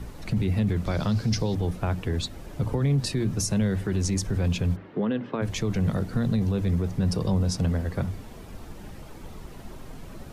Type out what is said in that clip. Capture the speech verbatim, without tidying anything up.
can be hindered by uncontrollable factors. According to the Center for Disease Prevention, one in five children are currently living with mental illness in America.